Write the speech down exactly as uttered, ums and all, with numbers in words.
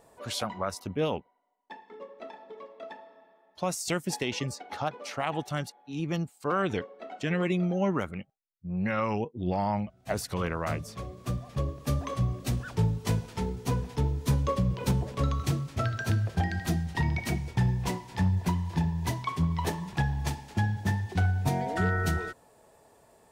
percent less to build. Plus, surface stations cut travel times even further, generating more revenue. No long escalator rides.